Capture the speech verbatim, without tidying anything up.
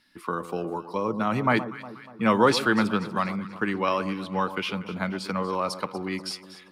for a full workload. Now he might, you know, Royce Freeman's been running pretty well. He was more efficient than Henderson over the last couple of weeks.